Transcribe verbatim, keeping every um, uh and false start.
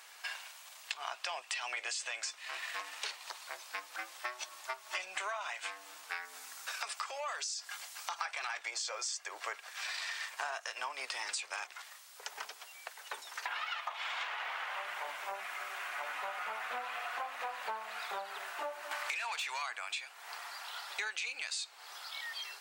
Aw, don't tell me this thing's... in drive. Of course. How can I be so stupid? Uh, no need to answer that. You know what you are, don't you? You're a genius.